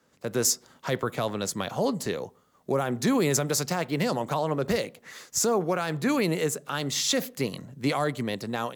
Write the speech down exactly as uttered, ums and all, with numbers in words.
that this hyper-Calvinist might hold to. What I'm doing is I'm just attacking him. I'm calling him a pig. So what I'm doing is I'm shifting the argument, and now